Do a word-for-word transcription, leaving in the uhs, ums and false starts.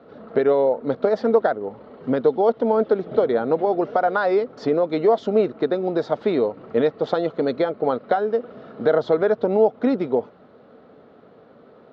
pero me estoy haciendo cargo. Me tocó este momento de la historia, no puedo culpar a nadie, sino que yo asumir que tengo un desafío en estos años que me quedan como alcalde de resolver estos nudos críticos